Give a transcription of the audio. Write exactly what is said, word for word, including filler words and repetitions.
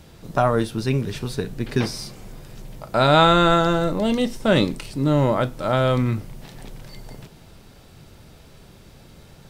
Barrows was English, was it? Because uh, let me think. No, I um.